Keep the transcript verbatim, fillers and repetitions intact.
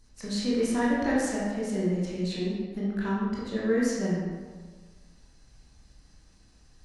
So she decided to accept his invitation and come to Jerusalem.